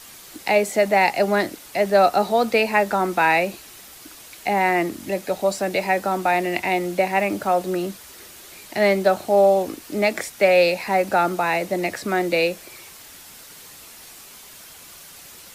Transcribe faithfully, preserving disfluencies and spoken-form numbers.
I said that it went, the a whole day had gone by, and like the whole Sunday had gone by, and, and they hadn't called me. And then the whole next day had gone by, the next Monday,